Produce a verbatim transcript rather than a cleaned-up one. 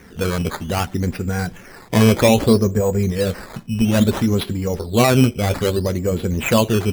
their embassy documents and that. And it's also the building if the embassy was to be overrun. That's where everybody goes in and shelters.